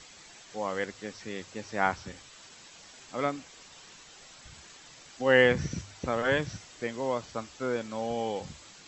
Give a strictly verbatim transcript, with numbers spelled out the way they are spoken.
o a ver qué se, qué se hace. Hablan, pues, sabes, tengo bastante de no,